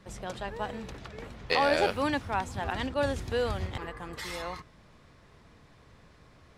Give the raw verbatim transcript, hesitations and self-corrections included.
The skill check button? Yeah. Oh, there's a boon across that. I'm gonna go to this boon and I'm gonna come to you.